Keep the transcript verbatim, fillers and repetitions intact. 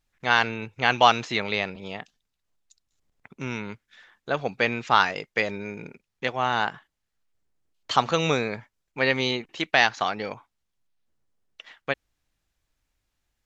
งานงานบอลสี่โรงเรียนอย่างเงี้ยอืมแล้วผมเป็นฝ่ายเป็นเรียกว่าทำเครื่องมือมันจะมีที่แปลอักษรอยู่